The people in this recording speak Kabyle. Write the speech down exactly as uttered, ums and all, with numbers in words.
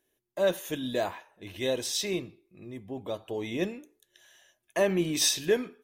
Afellaḥ gar sin n ibugaṭuten am yislem